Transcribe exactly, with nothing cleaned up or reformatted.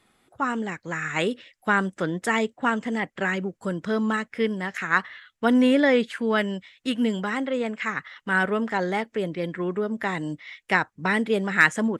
ความหลากหลาย ความสนใจ ความถนัดรายบุคคลเพิ่มมากขึ้นนะคะ วันนี้เลยชวนอีก หนึ่ง บ้านเรียนค่ะ มาร่วมกันแลกเปลี่ยนเรียนรู้ร่วมกันกับบ้านเรียนมหาสมุทร